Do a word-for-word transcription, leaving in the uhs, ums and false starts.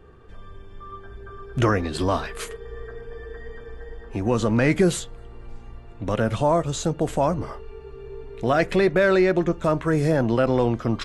during his life. He was a magus, but at heart a simple farmer, likely barely able to comprehend, let alone control